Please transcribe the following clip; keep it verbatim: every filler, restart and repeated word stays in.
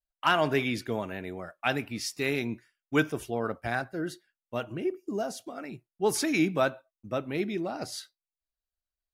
I don't think he's going anywhere. I think he's staying with the Florida Panthers, but maybe less money. We'll see, but but maybe less.